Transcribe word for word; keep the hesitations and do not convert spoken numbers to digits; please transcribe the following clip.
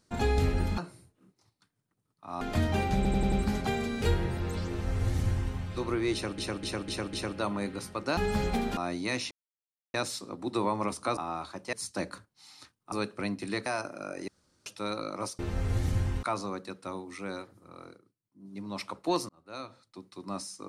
Добрый вечер, вечер, вечер, вечер, вечер, дамы и господа. Я сейчас буду вам рассказывать, хотя стек, рассказывать про интеллект. Я что рассказывать это уже немножко поздно, да? Тут у нас